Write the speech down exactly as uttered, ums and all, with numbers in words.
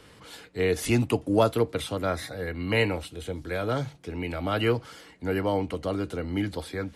Eh, ciento cuatro personas eh, menos desempleadas, termina mayo, y nos lleva a un total de tres mil doscientos